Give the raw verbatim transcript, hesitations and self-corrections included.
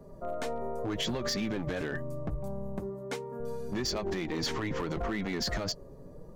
which looks even better. This update is free for the previous customers.